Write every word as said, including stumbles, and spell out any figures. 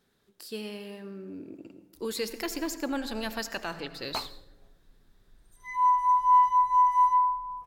Και ουσιαστικά σιγά σιγά μένω σε μια φάση κατάθλιψης.